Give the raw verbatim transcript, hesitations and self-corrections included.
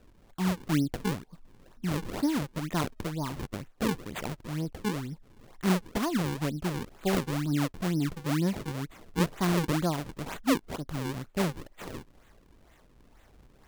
Often, too, myself got to wash their faces after a tea, and Fido would do it for them when he came into the nursery and found the dolls with sweets upon their faces.